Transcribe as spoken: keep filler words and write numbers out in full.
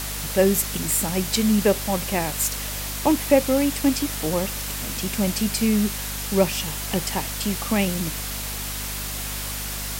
Fo's Inside Geneva podcast. On February twenty-fourth, twenty twenty-two, Russia attacked Ukraine.